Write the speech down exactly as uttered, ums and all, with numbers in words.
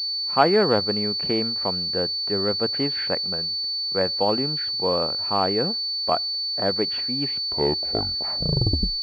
Higher revenue came from the derivatives segment, where volumes were higher but average fees per contract